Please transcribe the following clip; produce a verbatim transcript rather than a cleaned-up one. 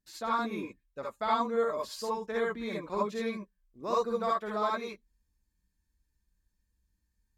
Stani, the founder of Soul Therapy and Coaching. Welcome, Doctor Ladi.